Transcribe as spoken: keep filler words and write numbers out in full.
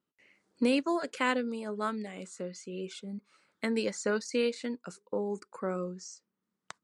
Naval Academy Alumni Association and the Association of Old Crows.